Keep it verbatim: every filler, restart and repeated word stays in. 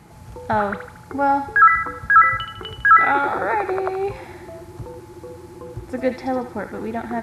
Oh, well. Alrighty. It's a good teleport, but we don't have